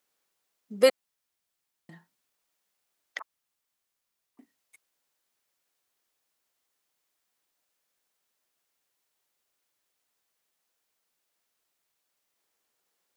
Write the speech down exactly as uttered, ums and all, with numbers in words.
bill